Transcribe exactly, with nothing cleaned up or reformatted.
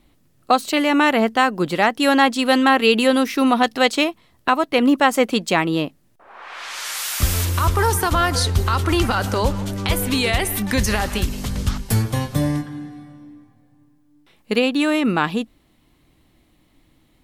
ઓસ્ટ્રેલિયામાં રહેતા ગુજરાતીઓના જીવનમાં રેડિયોનું શું મહત્વ છે, આવો તેમની પાસેથી જ જાણીએ. આપણો સમાજ, આપણી વાતો. એસબીએસ ગુજરાતી. રેડિયો એ માહિતી